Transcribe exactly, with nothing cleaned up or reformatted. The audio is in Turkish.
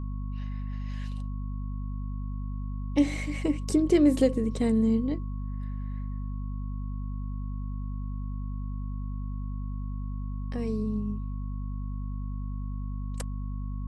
Kim temizledi dikenlerini? Ay.